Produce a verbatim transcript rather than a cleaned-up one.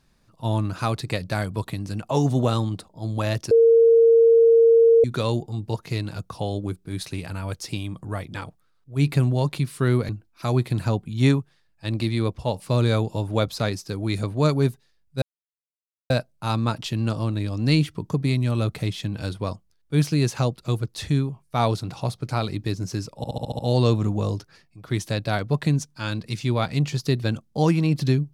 on how to get direct bookings and overwhelmed on where to you go and book in a call with Boostly and our team right now. We can walk you through and how we can help you and give you a portfolio of websites that we have worked with that are matching not only your niche, but could be in your location as well. Boostly has helped over two thousand hospitality businesses all over the world increase their direct bookings. And if you are interested, then all you need to do